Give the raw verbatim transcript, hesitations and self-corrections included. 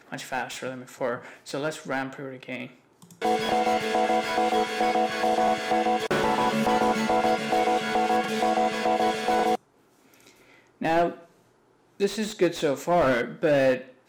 much faster than before. So let's ramp it again. Now, this is good so far, but